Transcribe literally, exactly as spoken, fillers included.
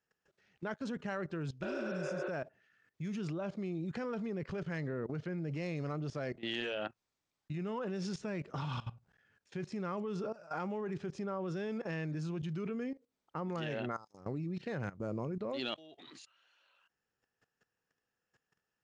Not because her character is bad, it's just that you just left me, you kind of left me in a cliffhanger within the game. And I'm just like, yeah, you know, and it's just like, oh, fifteen hours. Uh, I'm already fifteen hours in and this is what you do to me. I'm like, yeah. nah, we, we can't have that, Naughty Dog. You know,